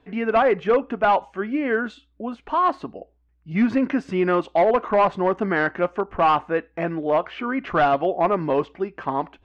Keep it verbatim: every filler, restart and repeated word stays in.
idea that I had joked about for years was possible. Using casinos all across North America for profit and luxury travel on a mostly comped